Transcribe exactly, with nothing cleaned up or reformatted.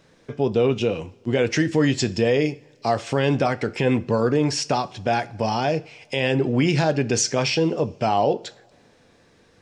Dojo. We got a treat for you today. Our friend Doctor Ken Berding stopped back by, and we had a discussion about